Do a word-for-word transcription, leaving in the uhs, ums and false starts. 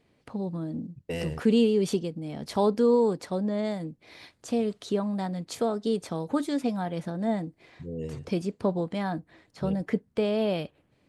보면 또 네. 그리우시겠네요. 저도 저는 제일 기억나는 추억이 저 호주 생활에서는 네. 되짚어 보면 네. 저는 그때